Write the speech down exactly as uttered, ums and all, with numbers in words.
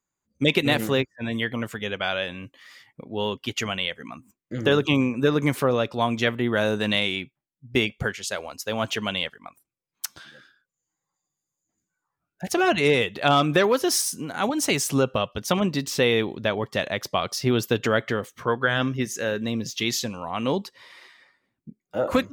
Make it mm-hmm. Netflix, and then you're going to forget about it, and we'll get your money every month. Mm-hmm. They're looking they're looking for like longevity rather than a big purchase at once. They want your money every month. That's about it. Um, there was a, I wouldn't say a slip up, but someone did say that worked at Xbox. He was the director of program. His uh, name is Jason Ronald. Uh-oh. Quick